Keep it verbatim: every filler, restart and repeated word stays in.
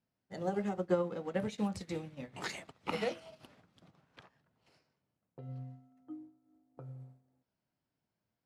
and let her have a go at whatever she wants to do in here. Okay. Okay?